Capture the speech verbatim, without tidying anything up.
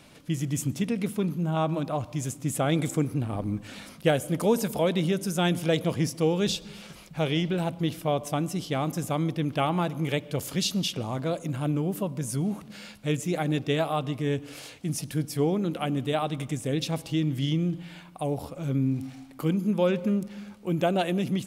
wie Sie diesen Titel gefunden haben und auch dieses Design gefunden haben. Ja, es ist eine große Freude, hier zu sein, vielleicht noch historisch. Herr Riebel hat mich vor zwanzig Jahren zusammen mit dem damaligen Rektor Frischenschlager in Hannover besucht, weil sie eine derartige Institution und eine derartige Gesellschaft hier in Wien auch ähm, gründen wollten. Und dann erinnere ich mich